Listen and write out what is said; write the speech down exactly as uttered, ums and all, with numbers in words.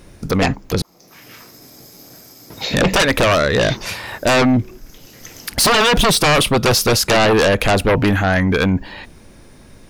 I mean, yeah, yeah technically, yeah. Um, so the episode starts with this this guy uh, Caswell being hanged, and